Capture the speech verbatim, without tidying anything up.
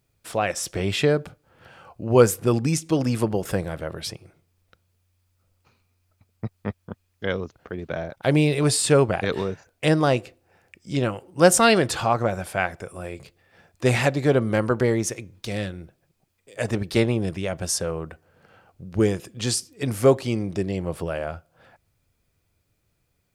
fly a spaceship was the least believable thing I've ever seen. It was pretty bad. I mean, it was so bad. It was. And like, you know, let's not even talk about the fact that like they had to go to Member Berries again at the beginning of the episode with just invoking the name of Leia.